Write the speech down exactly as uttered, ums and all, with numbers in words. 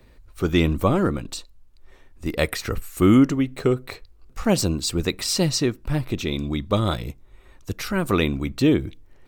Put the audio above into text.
For the environment, the extra food we cook, presents with excessive packaging we buy, the travelling we do,